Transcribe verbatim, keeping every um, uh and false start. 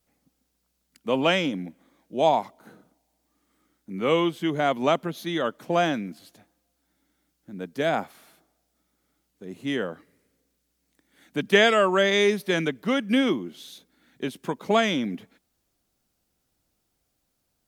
The lame walk, and those who have leprosy are cleansed, and the deaf, they hear. The dead are raised, and the good news is proclaimed